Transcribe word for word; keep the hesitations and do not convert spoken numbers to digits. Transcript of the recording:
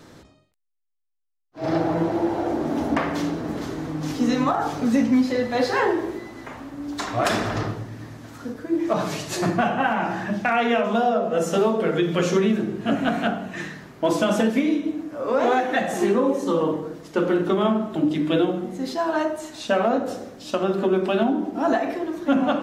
Excusez-moi, vous êtes Michel Pachal? Ouais. Trop cool. Oh putain. Ah, regarde là, la salope, elle veut une pacholine. On se fait un selfie? Ouais. Ouais, c'est long ça. Tu t'appelles comment, ton petit prénom? C'est Charlotte. Charlotte? Charlotte comme le prénom? Voilà, comme le prénom.